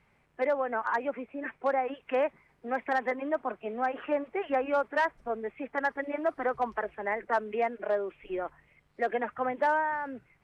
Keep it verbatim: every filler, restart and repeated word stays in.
pero bueno, hay oficinas por ahí que no están atendiendo porque no hay gente y hay otras donde sí están atendiendo, pero con personal también reducido. Lo que nos comentaba